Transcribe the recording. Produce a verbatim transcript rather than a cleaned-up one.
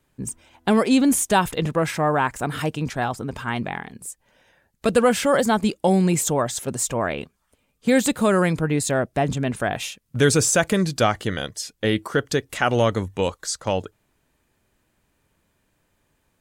and were even stuffed into brochure racks on hiking trails in the Pine Barrens. But the brochure is not the only source for the story. Here's Decoder Ring producer Benjamin Frisch. There's a second document, a cryptic catalog of books called